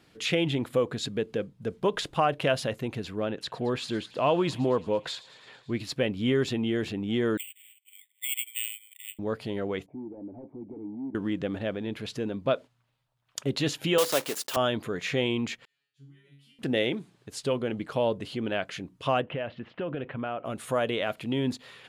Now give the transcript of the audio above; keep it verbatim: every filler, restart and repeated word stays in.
Changing focus a bit, the, the books podcast, I think, has run its course. There's always more books. We could spend years and years and years reading them, working our way through them, and hopefully getting you to read them and have an interest in them. But it just feels like it's time for a change. The name, it's still going to be called the Human Action Podcast. It's still going to come out on Friday afternoons,